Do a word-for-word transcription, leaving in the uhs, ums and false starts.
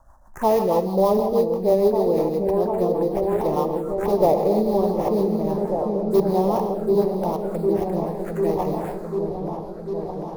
Kylo mourned and carried away the cup of himself, so that anyone seeing him did not look up from the cup.